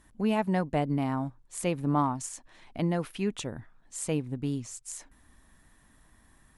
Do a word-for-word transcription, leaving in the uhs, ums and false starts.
We have no bed now, save the moss, and no future, save the beasts.